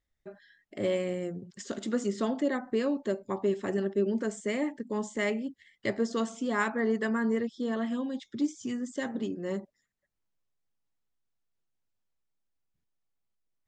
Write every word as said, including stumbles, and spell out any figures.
É, só, tipo assim, só um terapeuta com a, per- fazendo a pergunta certa consegue que a pessoa se abra ali da maneira que ela realmente precisa se abrir, né?